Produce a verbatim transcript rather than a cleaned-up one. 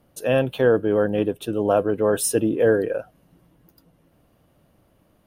And caribou are native to the Labrador City area.